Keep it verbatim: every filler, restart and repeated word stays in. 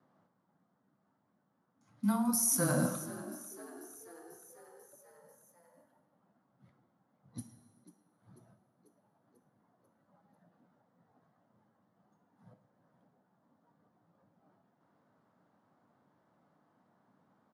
Nossa.